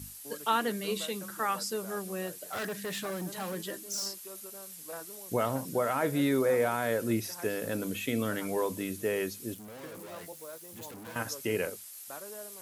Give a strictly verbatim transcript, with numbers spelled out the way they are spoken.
automation crossover with artificial intelligence? Well, what I view A I, at least in the machine learning world these days, is more like just amassed data.